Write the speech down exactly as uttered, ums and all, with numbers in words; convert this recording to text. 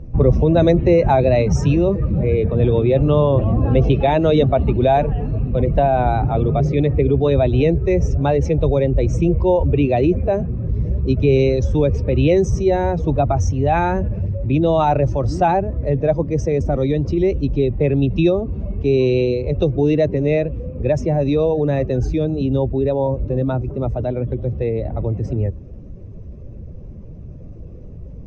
Profundamente agradecido eh, con el gobierno mexicano y en particular con esta agrupación, este grupo de valientes, más de ciento cuarenta y cinco brigadistas, y que su experiencia, su capacidad vino a reforzar el trabajo que se desarrolló en Chile y que permitió que esto pudiera tener, gracias a Dios, una detención y no pudiéramos tener más víctimas fatales respecto a este acontecimiento.